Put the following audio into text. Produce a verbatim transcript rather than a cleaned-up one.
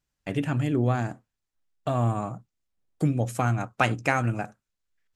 ไอ้ที่ทำให้รู้ว่าเอ่อกลุ่มหมวกฟางอ่ะไปอีกก้าวหนึ่งละ